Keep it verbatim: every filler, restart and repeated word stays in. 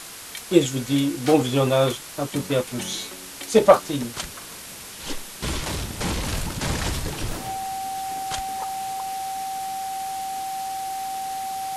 Et je vous dis bon visionnage à toutes et à tous. C'est parti.